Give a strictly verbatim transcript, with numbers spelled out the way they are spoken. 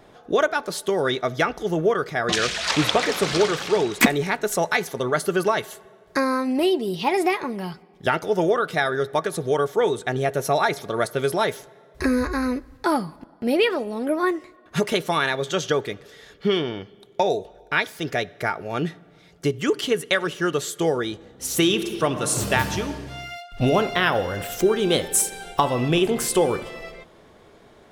What about the story of Yankel the water carrier whose buckets of water froze and he had to sell ice for the rest of his life? Um, maybe. How does that one go? Yankel the water carrier's buckets of water froze and he had to sell ice for the rest of his life. Uh, um, oh, maybe I have a longer one? Okay, fine, I was just joking. Hmm, oh, I think I got one. Did you kids ever hear the story, Saved from the Statue? One hour and forty minutes of amazing story.